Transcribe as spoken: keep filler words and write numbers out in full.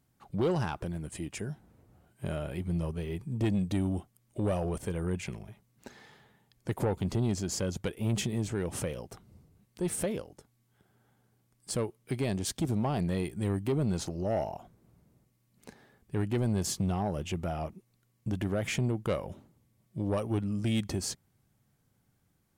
will happen in the future, uh, even though they didn't do well with it originally. The quote continues, it says, but ancient Israel failed. They failed. So, again, just keep in mind, they, they were given this law. They were given this knowledge about the direction to go, what would lead to